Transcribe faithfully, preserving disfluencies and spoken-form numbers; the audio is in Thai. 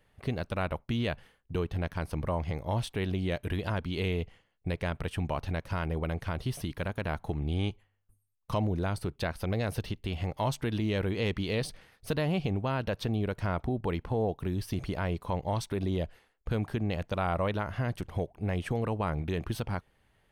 ขึ้นอัตราดอกเบี้ยโดยธนาคารสำรองแห่งออสเตรเลียหรือ อาร์ บี เอ ในการประชุมบอร์ดธนาคารในวันอังคารที่สี่กรกฎาคมนี้ข้อมูลล่าสุดจากสำนักงานสถิติแห่งออสเตรเลียหรือ เอ บี เอส แสดงให้เห็นว่าดัชนีราคาผู้บริโภคหรือ ซี พี ไอ ของออสเตรเลียเพิ่มขึ้นในอัตราร้อยละ ห้าจุดหก ในช่วงระหว่างเดือนพฤษภาคม